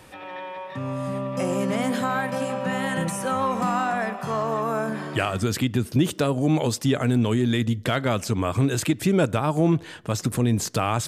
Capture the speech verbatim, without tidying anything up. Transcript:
Ja, also es geht jetzt nicht darum, aus dir eine neue Lady Gaga zu machen. Es geht vielmehr darum, was du von den Stars